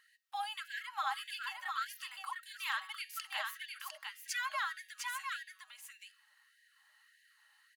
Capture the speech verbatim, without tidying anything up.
పోయిన వారం ఆరోగ్య కేంద్ర ఆస్తులకు కొన్ని అంబులెన్సులు కలిసినప్పుడు చాలా ఆనందం చాలా ఆనందం వేసింది.